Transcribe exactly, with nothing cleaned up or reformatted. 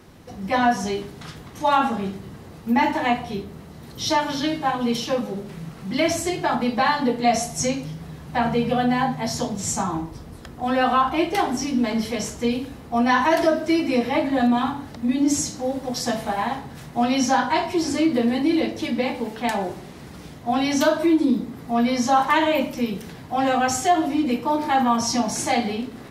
gazés, poivrés, matraqués, chargés par les chevaux, blessés par des balles de plastique, par des grenades assourdissantes. On leur a interdit de manifester, on a adopté des règlements municipaux pour ce faire, on les a accusés de mener le Québec au chaos. On les a punis, on les a arrêtés, on leur a servi des contraventions salées,